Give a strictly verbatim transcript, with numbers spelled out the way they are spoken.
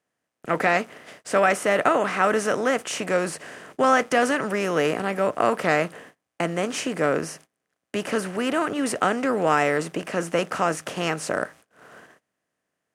Okay? So I said, oh, how does it lift? She goes, well, it doesn't really. And I go, okay. And then she goes, because we don't use underwires because they cause cancer.